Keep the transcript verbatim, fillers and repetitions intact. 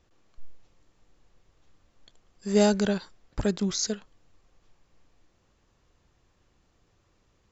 виа гра продюсер